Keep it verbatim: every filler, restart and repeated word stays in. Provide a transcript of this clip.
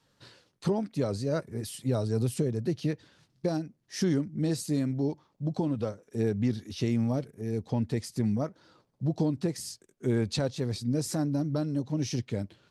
Prompt yaz ya yaz ya da söyle de ki ben şuyum, mesleğim bu, bu konuda e, bir şeyim var, e, kontekstim var. Bu konteks e, çerçevesinde senden benle konuşurken